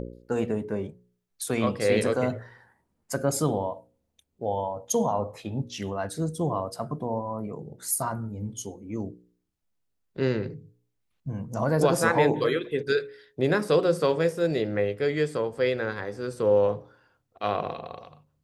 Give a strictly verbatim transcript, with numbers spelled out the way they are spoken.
对对对，所以所以 OK 这个 OK，这个是我我做好挺久了，就是做好差不多有三年左右。嗯，嗯，然后在这哇，个时候，三年左右，其实你那时候的收费是你每个月收费呢，还是说呃